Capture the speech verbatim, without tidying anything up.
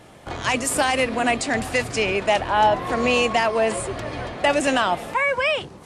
I decided when I turned fifty that uh, for me that was that was enough.